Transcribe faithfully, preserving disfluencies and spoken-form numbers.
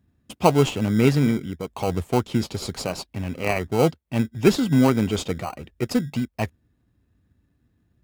He published an amazing new ebook called The Four Keys to Success in an A I World, and this is more than just a guide. It's a deep